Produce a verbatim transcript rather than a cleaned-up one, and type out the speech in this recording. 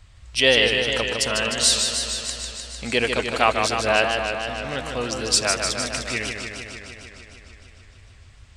J a couple times and get a couple copies of that. I'm going to close this out because my computer's